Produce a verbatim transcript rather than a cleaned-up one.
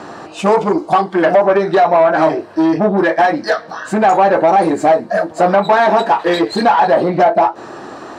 Shopping complex. Kuma bari gaya ma wani abu. Bugu da ƙari. Suna ba da farahin sari. Sannan bayan haka suna adahin gata.